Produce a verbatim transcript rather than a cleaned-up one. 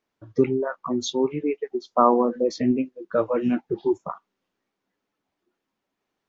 Abdullah consolidated his power by sending a governor to Kufa.